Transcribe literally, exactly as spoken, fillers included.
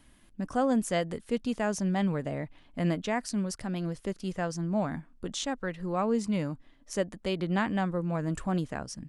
McClellan said that fifty thousand men were there, and that Jackson was coming with fifty thousand more, but Shepard, who always knew, said that they did not number more than twenty thousand.